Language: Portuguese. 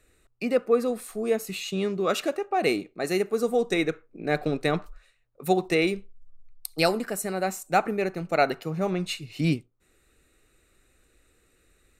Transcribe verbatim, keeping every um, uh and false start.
E depois eu fui assistindo, acho que eu até parei, mas aí depois eu voltei, né, com o tempo, voltei, e a única cena da, da primeira temporada que eu realmente ri